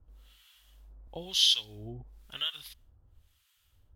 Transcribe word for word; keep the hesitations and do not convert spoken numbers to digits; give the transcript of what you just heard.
Also, another th-